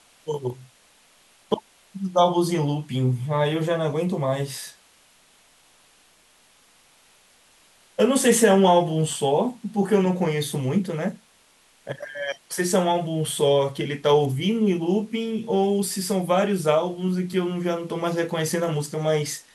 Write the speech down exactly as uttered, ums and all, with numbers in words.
Pô, os álbuns em looping, aí eu já não aguento mais. Eu não sei se é um álbum só, porque eu não conheço muito, né? Não sei se é um álbum só que ele tá ouvindo em looping ou se são vários álbuns e que eu não- já não tô mais reconhecendo a música, mas